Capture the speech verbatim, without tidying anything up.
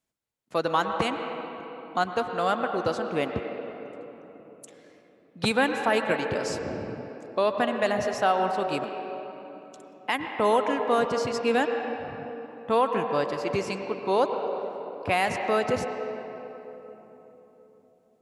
for the month end, month of November two thousand twenty. Given five creditors. Opening balances are also given. And total purchase is given. Total purchase. It is include both cash purchase